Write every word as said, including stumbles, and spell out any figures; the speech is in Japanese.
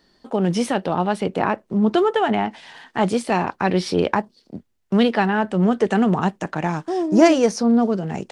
この時差と合わせて、あ、もともとはね、あ、時差あるし、あ、無理かなと思ってたのもあったから、うんうん、いやいや、そんなことないと。